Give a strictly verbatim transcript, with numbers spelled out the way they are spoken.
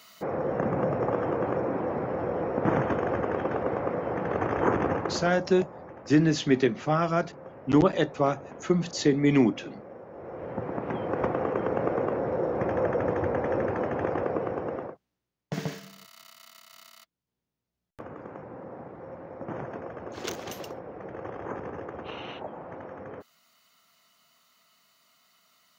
Seite sind es mit dem Fahrrad nur etwa fünfzehn Minuten.